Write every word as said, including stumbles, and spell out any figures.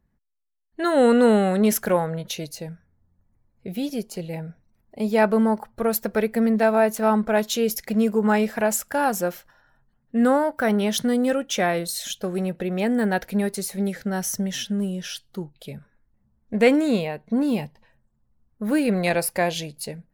Ну-ну, не скромничайте. Видите ли, я бы мог просто порекомендовать вам прочесть книгу моих рассказов, но, конечно, не ручаюсь, что вы непременно наткнетесь в них на смешные штуки. Да нет, нет, вы мне расскажите.